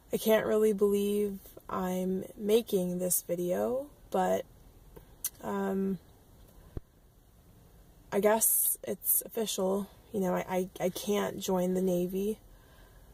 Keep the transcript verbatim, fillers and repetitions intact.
I can't really believe I'm making this video, but um, I guess it's official. You know, I, I, I can't join the Navy.